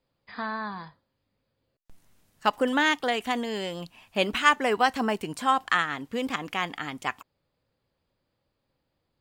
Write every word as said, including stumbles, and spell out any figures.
ค่ะขอบคุณมากเลยค่ะหนึ่งเห็นภาพเลยว่าทำไมถึงชอบอ่านพื้นฐานการอ่านจาก